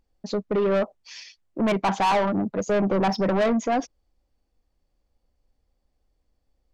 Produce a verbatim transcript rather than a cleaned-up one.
he sufrido en el pasado, en el presente, las vergüenzas.